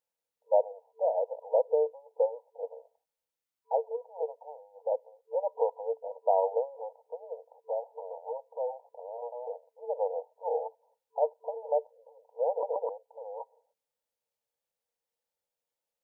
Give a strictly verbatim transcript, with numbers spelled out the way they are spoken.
but instead let there be thanksgiving. I think you would agree that the inappropriate and foul language being expressed in the workplace, community, and even in our schools has pretty much degenerated to